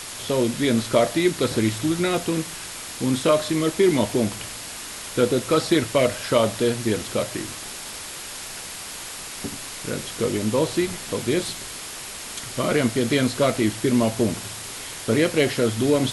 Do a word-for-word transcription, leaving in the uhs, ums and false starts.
savu dienas kārtību, kas ir izsludināta, un, un sāksim ar pirmo punktu. Tātad, kas ir par šādu te dienas kārtību? Redzu, ka vienbalsīgi. Paldies. Pārējām pie dienas kārtības pirmā punkta. Par iepriekšējās domas